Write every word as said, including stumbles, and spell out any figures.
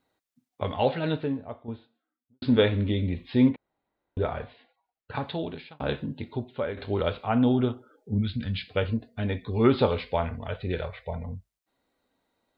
Beim Aufladen des Akkus müssen wir hingegen die Zink als Kathode schalten, die Kupferelektrode als Anode und müssen entsprechend eine größere Spannung als die Leerlaufspannung